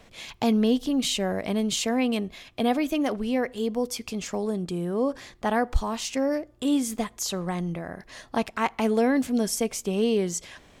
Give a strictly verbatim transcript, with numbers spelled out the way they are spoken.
and making sure and ensuring in, in everything that we are able to control and do, that our posture is that surrender. Like I, I learned from those six days